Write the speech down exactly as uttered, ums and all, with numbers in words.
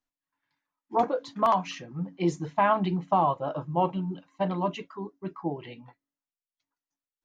Robert Marsham is the founding father of modern phonological recording.